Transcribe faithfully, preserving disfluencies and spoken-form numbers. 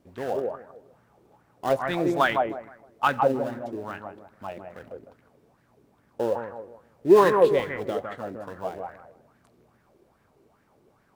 door are things like, I don't want to rent my equipment, or we're okay with our current provider.